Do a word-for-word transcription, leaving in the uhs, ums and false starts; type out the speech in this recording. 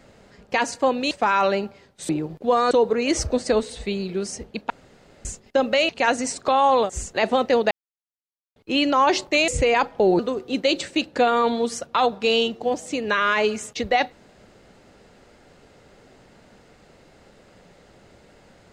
Que as famílias falem sobre isso com seus filhos e pais. Também que as escolas levantem o debate. E nós temos esse apoio. Quando identificamos alguém com sinais de depressão,